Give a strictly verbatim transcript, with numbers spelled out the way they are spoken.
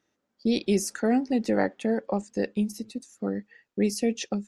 He is currently director of the Institute for Research of